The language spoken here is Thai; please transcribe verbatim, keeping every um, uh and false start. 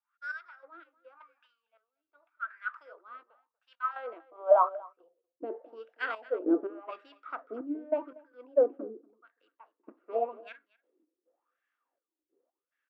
เออแต่ว่าอันเนี้ยมันดีนะต้องทำนะเผื่อว่าแบบที่บ้านเนี่ยเออลองดูสิแบบพริกอะไรเถอะนะคะอะไรที่ผัดง่ายๆพื้นๆที่เราทำทุกวันใส่ตะไคร้อะไรเงี้ย